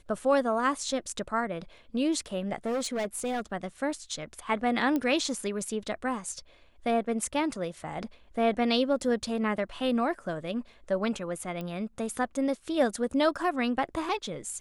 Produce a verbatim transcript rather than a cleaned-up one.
Before the last ships departed, news came that those who had sailed by the first ships had been ungraciously received at Brest. They had been scantily fed, they had been able to obtain neither pay nor clothing, though winter was setting in, they slept in the fields with no covering but the hedges.